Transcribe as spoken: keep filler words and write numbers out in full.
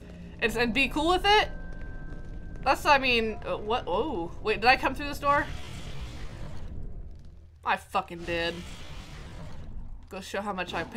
and, and be cool with it. That's, I mean, uh, what? Oh, wait, did I come through this door? I fucking did. Go show how much I